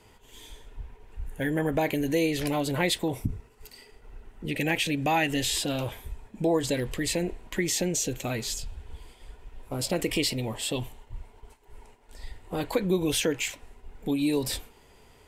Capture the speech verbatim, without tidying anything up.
I remember back in the days when I was in high school, you can actually buy this uh, boards that are pre-sensitized. Uh, it's not the case anymore. So a quick Google search will yield